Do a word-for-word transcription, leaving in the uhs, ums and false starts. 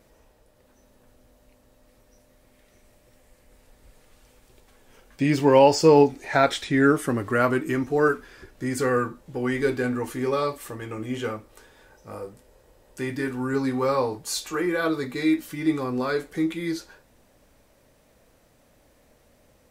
These were also hatched here from a gravid import. These are Boiga dendrophila from Indonesia. Uh, they did really well. Straight out of the gate, feeding on live pinkies.